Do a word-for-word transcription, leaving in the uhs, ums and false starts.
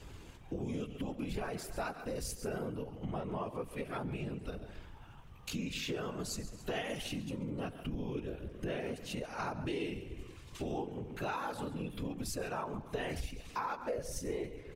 O YouTube já está testando uma nova ferramenta que chama-se teste de miniatura, teste A B, ou no caso do YouTube será um teste A B C.